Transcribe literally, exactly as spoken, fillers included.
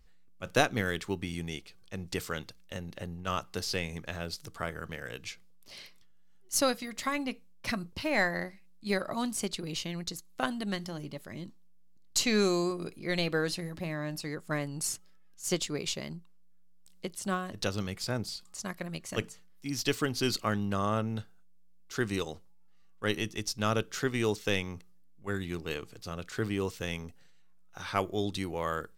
But that marriage will be unique and different and, and not the same as the prior marriage. So if you're trying to compare your own situation, which is fundamentally different, to your neighbors or your parents or your friends' situation, it's not... It doesn't make sense. It's not going to make sense. Like, these differences are non-trivial, right? It, it's not a trivial thing where you live. It's not a trivial thing how old you are.